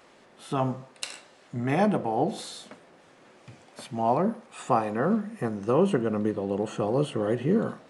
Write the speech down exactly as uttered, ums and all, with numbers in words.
some mandibles, smaller, finer, and those are going to be the little fellas right here.